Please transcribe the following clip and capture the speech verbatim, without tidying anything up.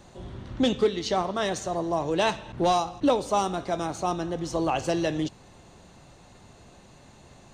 من كل شهر ما يسر الله له، ولو صام كما صام النبي صلى الله عليه وسلم من